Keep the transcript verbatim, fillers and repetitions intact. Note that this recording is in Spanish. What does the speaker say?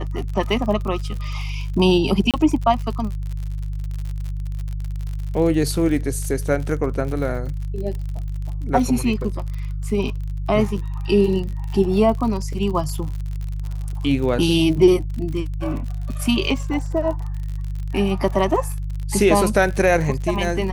traté de sacarle provecho. Mi objetivo principal fue con... Oye, Zuli, te se está entrecortando la, la Ay, sí, sí, disculpa. Sí, ahora sí, eh, quería conocer Iguazú. Iguazú. Y de, de, de, sí, es esa eh, cataratas. Sí, eso está entre Argentina, en...